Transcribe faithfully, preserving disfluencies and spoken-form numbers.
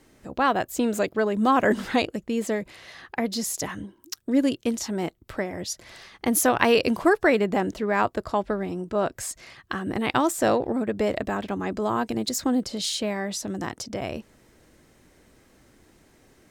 Wow, that seems like really modern, right? Like these are, are just um, really intimate prayers. And so I incorporated them throughout the Kolparing books. Um, and I also wrote a bit about it on my blog, and I just wanted to share some of that today.